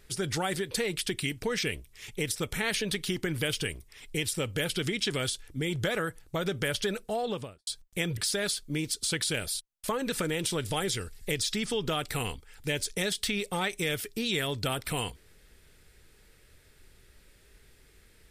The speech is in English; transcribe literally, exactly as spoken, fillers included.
the drive it takes to keep pushing. It's the passion to keep investing. It's the best of each of us made better by the best in all of us. And success meets success. Find a financial advisor at stifel dot com. That's S T I F E L dot com.